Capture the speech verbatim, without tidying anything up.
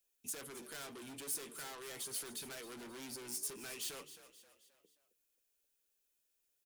except for the crowd, but you just said crowd reactions for tonight were the reasons tonight's show.